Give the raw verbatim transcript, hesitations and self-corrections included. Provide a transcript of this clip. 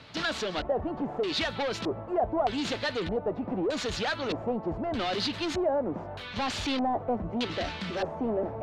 Vacinação até vinte e seis de agosto e atualize a caderneta de crianças e adolescentes menores de quinze anos. Vacina é vida. Vacina